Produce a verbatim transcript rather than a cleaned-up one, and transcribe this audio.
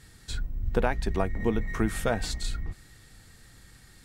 that acted like bulletproof vests.